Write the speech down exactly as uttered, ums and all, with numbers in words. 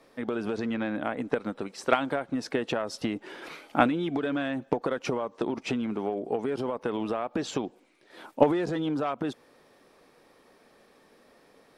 jak byly zveřejněny na internetových stránkách městské části. A nyní budeme pokračovat určením dvou ověřovatelů zápisu. Ověřením zápisu